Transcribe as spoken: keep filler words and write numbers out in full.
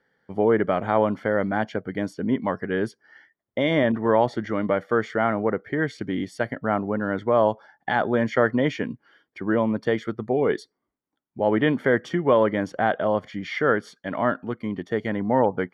Void about how unfair a matchup against a meat market is. And we're also joined by first round and what appears to be second round winner as well at Landshark Nation to reel in the takes with the boys. While we didn't fare too well against at L F G Shirts and aren't looking to take any moral victory